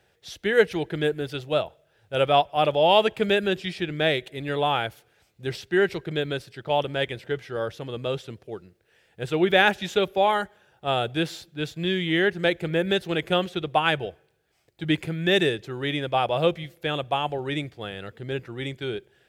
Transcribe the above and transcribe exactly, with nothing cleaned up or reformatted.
Spiritual commitments as well. That about out of all the commitments you should make in your life, there's spiritual commitments that you're called to make in Scripture are some of the most important. And so we've asked you so far uh, this, this new year to make commitments when it comes to the Bible, to be committed to reading the Bible. I hope you found a Bible reading plan or committed to reading through it